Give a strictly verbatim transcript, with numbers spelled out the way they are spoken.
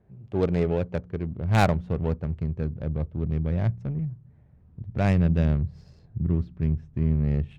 turné volt, tehát körülbelül háromszor voltam kint ebbe a turnéba játszani. Bryan Adams, Bruce Springsteen és